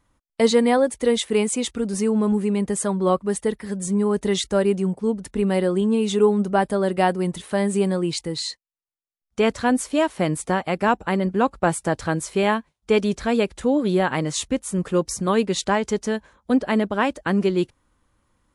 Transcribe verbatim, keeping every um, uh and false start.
A janela de transferências produziu uma movimentação blockbuster que redesenhou a trajetória de um clube de primeira linha e gerou um debate alargado entre fãs e analistas. Der Transferfenster ergab einen Blockbuster-Transfer, der die Trajektorie eines Spitzenclubs neu gestaltete und eine breit angelegte